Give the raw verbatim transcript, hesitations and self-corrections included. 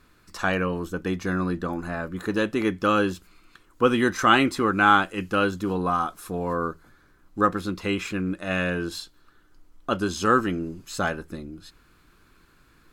titles that they generally don't have, because I think it does, whether you're trying to or not, it does do a lot for representation as a deserving side of things.